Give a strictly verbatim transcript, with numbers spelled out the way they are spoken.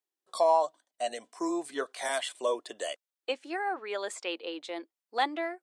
Call and improve your cash flow today. If you're a real estate agent, lender,